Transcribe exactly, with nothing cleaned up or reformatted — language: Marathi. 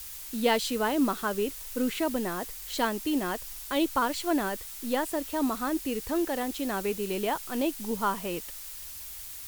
याशिवाय महावीर, ऋषभनाथ, शांतीनाथ आणि पार्श्वनाथ यासारख्या महान तीर्थंकरांची नावे दिलेल्या अनेक गुहा आहेत.